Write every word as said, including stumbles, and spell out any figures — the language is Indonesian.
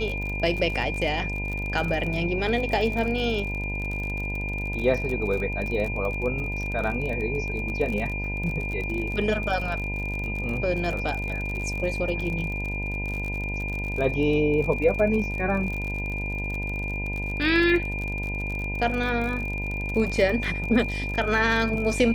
baik-baik aja. Kabarnya gimana nih Kak Ilham nih? Iya, saya juga baik-baik aja ya. Walaupun sekarang nih akhir ini sering hujan ya. Jadi bener banget. Mm-hmm, bener Pak. Sore-sore gini. Lagi hobi apa nih sekarang? Hmm, karena hujan, karena musim